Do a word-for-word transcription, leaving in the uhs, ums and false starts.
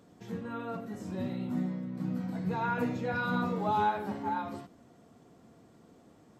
Of the same. I got a job, a wife, a house.